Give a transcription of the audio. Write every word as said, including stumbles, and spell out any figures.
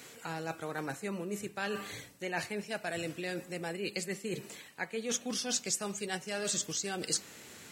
a la programación municipal de la Agencia para el Empleo de Madrid, es decir, aquellos cursos que están financiados exclusivamente